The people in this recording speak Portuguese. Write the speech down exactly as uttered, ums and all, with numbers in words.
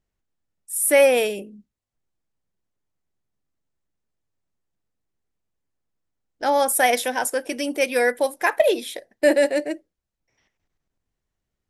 Sei. Nossa, é churrasco aqui do interior, o povo capricha.